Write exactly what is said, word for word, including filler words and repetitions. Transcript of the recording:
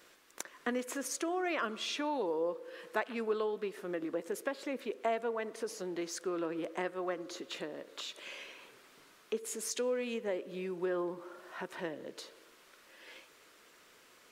And it's a story I'm sure that you will all be familiar with, especially if you ever went to Sunday school or you ever went to church. It's a story that you will have heard.